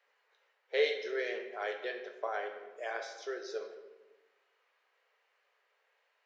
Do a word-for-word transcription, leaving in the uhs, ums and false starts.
Hadrian identified asterism.